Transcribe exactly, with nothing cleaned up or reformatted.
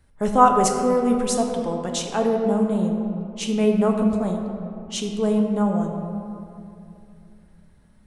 Her thought was clearly perceptible, but she uttered no name. She made no complaint. She blamed no one.